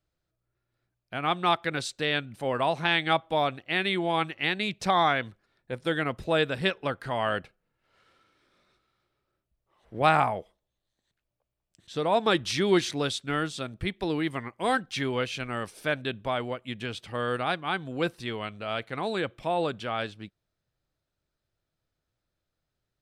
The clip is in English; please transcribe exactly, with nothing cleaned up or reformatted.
And I'm not going to stand for it. I'll hang up on anyone, anytime, if they're going to play the Hitler card. Wow. So to all my Jewish listeners and people who even aren't Jewish and are offended by what you just heard, I'm, I'm with you, and I can only apologize because